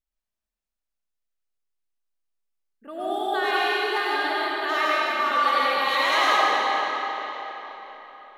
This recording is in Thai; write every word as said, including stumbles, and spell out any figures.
รู้ไหม